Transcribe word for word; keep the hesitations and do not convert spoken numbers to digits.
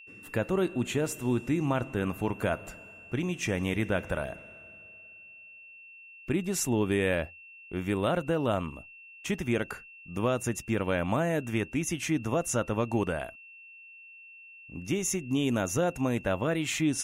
в которой участвует и Мартен Фуркат. Примечание редактора. Предисловие. Вилар-де-Лан. Четверг, двадцать первое мая две тысячи двадцатого года. Десять дней назад мои товарищи